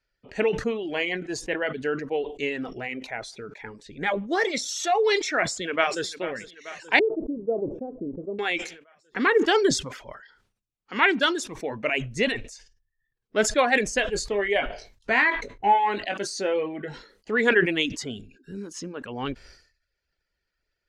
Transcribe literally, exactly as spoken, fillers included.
Piddlepoo Land, the State Rabbit dirigible in Lancaster County. Now, what is so interesting about this story? I have to keep double checking because I'm like, I might have done this before. I might have done this before, but I didn't. Let's go ahead and set this story up. Back on episode three hundred eighteen. Doesn't that seem like a long...